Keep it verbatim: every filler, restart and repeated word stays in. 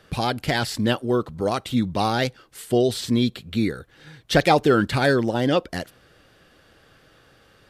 Podcast Network, brought to you by Full Sneak Gear. Check out their entire lineup at